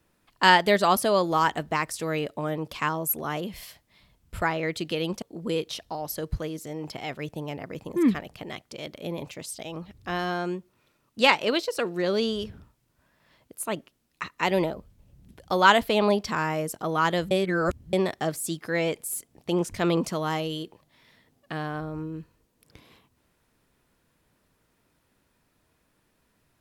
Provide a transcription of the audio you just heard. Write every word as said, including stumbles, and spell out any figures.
Uh, there's also a lot of backstory on Cal's life prior to getting to, which also plays into everything, and everything's hmm. kind of connected and interesting. Um, yeah, it was just a really, it's like, I, I don't know, a lot of family ties, a lot of of secrets, things coming to light. Um,